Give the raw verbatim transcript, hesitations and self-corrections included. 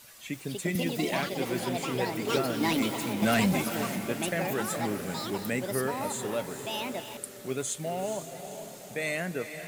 She continued the activism she had begun in eighteen ninety. The temperance movement would make her a celebrity. With a small band of